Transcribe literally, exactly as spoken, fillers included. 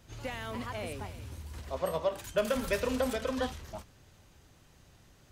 Down A. Cover cover. Dam dam bedroom dam bedroom dam.